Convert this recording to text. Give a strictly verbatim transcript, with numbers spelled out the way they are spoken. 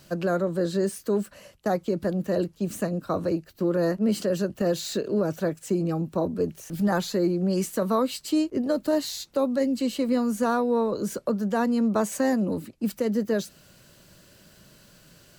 Dla rowerzystów takie pętelki w Sękowej, które myślę, że też uatrakcyjnią pobyt w naszej miejscowości. No też to będzie się wiązało z oddaniem basenów i wtedy też